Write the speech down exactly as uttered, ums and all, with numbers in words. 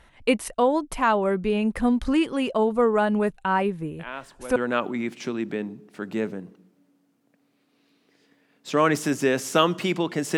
its old tower being completely overrun with ivy. Ask whether or not we've truly been forgiven. Cerrone says this: some people consider